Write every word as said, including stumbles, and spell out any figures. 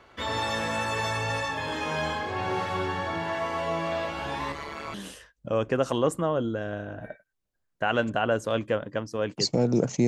هو كده خلصنا ولا؟ تعالى تعالى سؤال، كم كم سؤال كده. السؤال الأخير